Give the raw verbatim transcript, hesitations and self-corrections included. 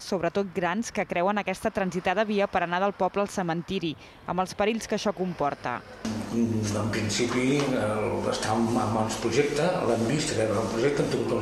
sobretot grans, que creuen aquesta transitada via per anar del poble al cementiri, amb els perills que això comporta. En principi està en mans projecte, l'hem vist, que era el projecte, hem tingut